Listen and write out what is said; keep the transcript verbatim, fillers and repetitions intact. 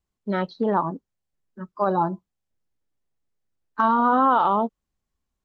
นาขี้ร้อนนาโกร้อนอ๋ออ๋อ